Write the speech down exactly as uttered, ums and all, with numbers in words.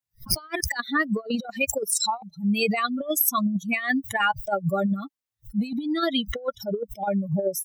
व्यापार कहाँ गइरहेको छ भन्ने राम्रो संज्ञान प्राप्त गर्न विभिन्न रिपोर्टहरू पढ्नुहोस्।